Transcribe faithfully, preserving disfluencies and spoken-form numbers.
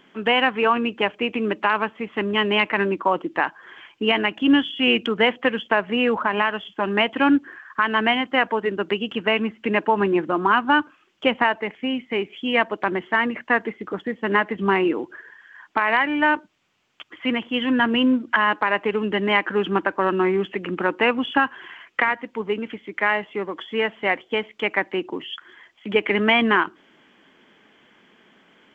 Μπέρα βιώνει και αυτή την μετάβαση σε μια νέα κανονικότητα. Η ανακοίνωση του δεύτερου σταδίου χαλάρωσης των μέτρων αναμένεται από την τοπική κυβέρνηση την επόμενη εβδομάδα και θα τεθεί σε ισχύ από τα μεσάνυχτα της εικοστής ενάτης Μαΐου. Παράλληλα, συνεχίζουν να μην α, παρατηρούνται νέα κρούσματα κορονοϊού στην πρωτεύουσα, κάτι που δίνει φυσικά αισιοδοξία σε αρχές και κατοίκους. Συγκεκριμένα,